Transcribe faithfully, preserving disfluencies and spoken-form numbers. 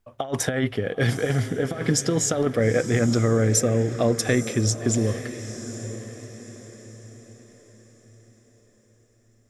I'll take it. If, if if I can still celebrate at the end of a race, I'll I'll take his his luck.